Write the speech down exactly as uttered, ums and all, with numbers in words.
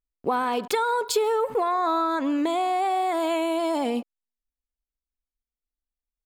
Why don't you want me?